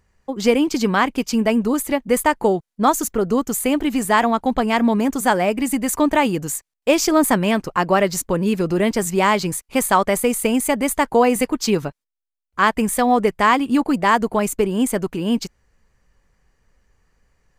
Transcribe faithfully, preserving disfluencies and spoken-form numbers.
O gerente de marketing da indústria destacou: nossos produtos sempre visaram acompanhar momentos alegres e descontraídos. Este lançamento, agora disponível durante as viagens, ressalta essa essência, destacou a executiva. A atenção ao detalhe e o cuidado com a experiência do cliente